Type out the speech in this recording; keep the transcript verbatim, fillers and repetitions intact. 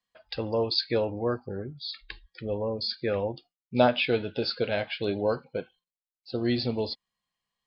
to low-skilled workers, to the low-skilled. Not sure that this could actually work, but it's a reasonable